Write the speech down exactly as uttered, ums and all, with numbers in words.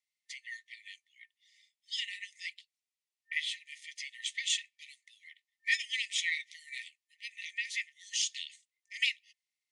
fifteen-yard penalty, I'm bored. One, I don't think it should have been fifteen yards rushing, but I'm bored. The other one, I'm sure you're throwing out. I'm not, I'm not saying worse stuff. I mean,